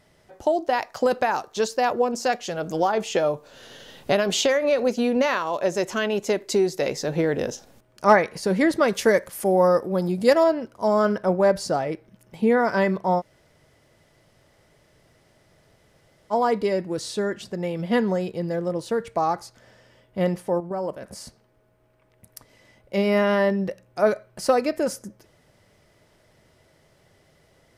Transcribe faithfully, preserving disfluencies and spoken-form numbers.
I pulled that clip out, just that one section of the live show, and I'm sharing it with you now as a Tiny Tip Tuesday, so here it is. All right, so here's my trick for when you get on, on a website. Here I'm on. All I did was search the name Henley in their little search box and for relevance. And uh, so I get this